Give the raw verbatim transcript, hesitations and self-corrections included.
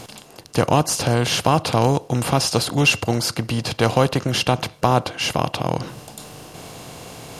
Der Ortsteil Schwartau umfasst das Ursprungsgebiet der heutigen Stadt Bad Schwartau.